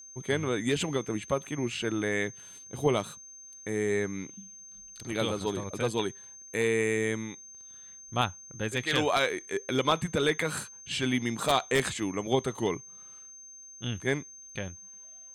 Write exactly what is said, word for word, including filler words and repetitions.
כן? ויש שם גם את המשפט כאילו של, איך הוא הולך? רגע, אל תעזור לי. מה? באיזה הקשר? כאילו, למדתי את הלקח שלי ממך איכשהו, למרות הכל. כן? כן.